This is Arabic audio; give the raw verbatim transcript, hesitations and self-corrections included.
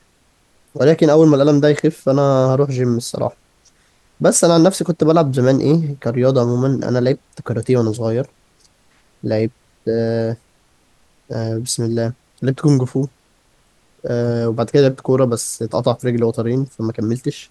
ولكن اول ما الالم ده يخف انا هروح جيم الصراحه. بس انا عن نفسي كنت بلعب زمان ايه كرياضه عموما، انا لعبت كاراتيه وانا صغير. لعبت آه آه بسم الله، لعبت كونج فو. آه وبعد كده لعبت كوره بس اتقطع في رجلي وترين فما كملتش.